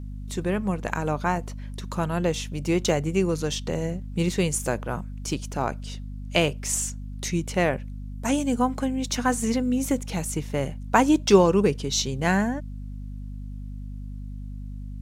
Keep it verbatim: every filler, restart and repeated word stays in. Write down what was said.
یوتیوبر مورد علاقت تو کانالش ویدیو جدیدی گذاشته، میری تو اینستاگرام، تیک تاک، اکس، توییتر، بعد یه نگاه میکنی میری چقدر زیر میزت کثیفه، بعد یه جارو بکشی. نه